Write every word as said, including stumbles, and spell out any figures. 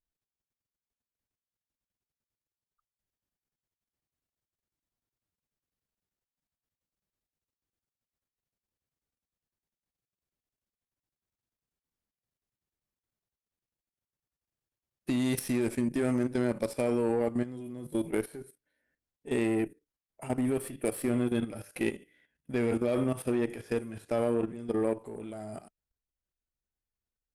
Sí, sí, definitivamente me ha pasado al menos unas dos veces. Eh, ha habido situaciones en las que de verdad no sabía qué hacer, me estaba volviendo loco. La,